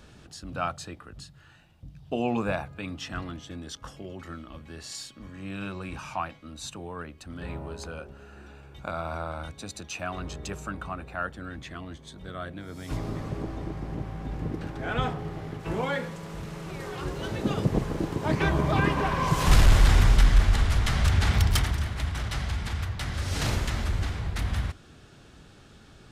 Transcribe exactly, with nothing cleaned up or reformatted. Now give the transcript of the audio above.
some dark secrets. All of that being challenged in this cauldron of this really heightened story, to me, was a uh, just a challenge, a different kind of character and a challenge that I had never been given before. Anna, Joy, here, let me go. I can find her.